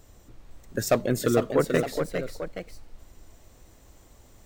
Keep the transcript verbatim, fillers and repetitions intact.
The subinsular cortex, cortex